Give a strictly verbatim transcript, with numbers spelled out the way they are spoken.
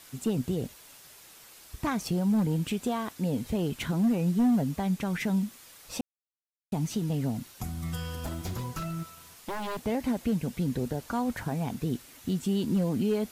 旗舰店。大学睦邻之家免费成人英文班招生，详细内容。由于德尔塔变种病毒的高传染力以及纽约